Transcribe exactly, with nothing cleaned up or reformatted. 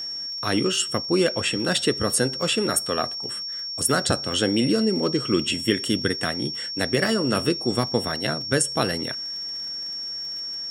A już wapuje osiemnaście procent osiemnastolatków. Oznacza to, że miliony młodych ludzi w Wielkiej Brytanii nabierają nawyku wapowania bez palenia.